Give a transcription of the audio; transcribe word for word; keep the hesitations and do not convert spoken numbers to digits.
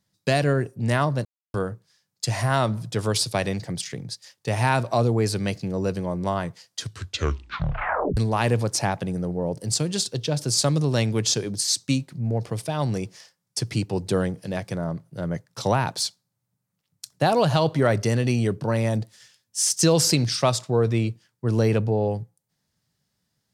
better now than ever to have diversified income streams, to have other ways of making a living online, to protect in light of what's happening in the world. And so I just adjusted some of the language so it would speak more profoundly to people during an economic collapse. That'll help your identity, your brand, still seem trustworthy, relatable,